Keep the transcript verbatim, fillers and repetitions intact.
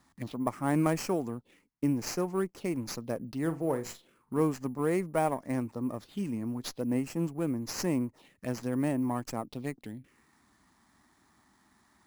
and from behind my shoulder, in the silvery cadence of that dear voice, rose the brave battle anthem of Helium which the nation's women sing as their men march out to victory.